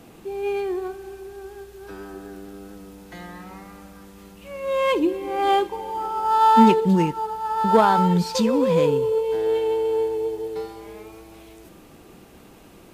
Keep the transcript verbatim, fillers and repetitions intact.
Nhật nguyệt quang chiếu hề.